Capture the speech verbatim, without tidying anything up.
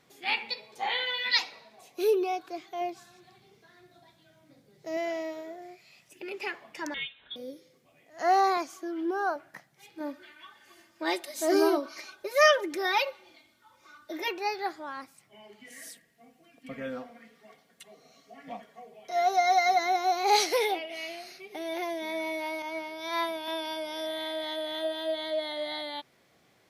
Not the horse. Uh, it's gonna come. Come on. Uh, smoke. Smoke. What's the smoke? Uh, this sounds good. A good data floss. Okay, no. Wow.